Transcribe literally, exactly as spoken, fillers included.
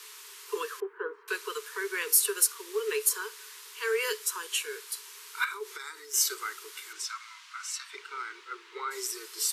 Roy Hawkins spoke with the program's service coordinator, Harriet Teichert. How bad is cervical cancer, Pacifica, and why is there